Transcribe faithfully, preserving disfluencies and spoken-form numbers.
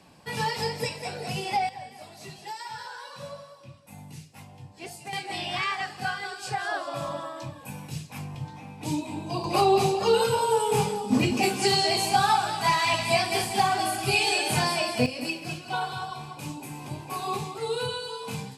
Baby, come on. Ooh, ooh, ooh.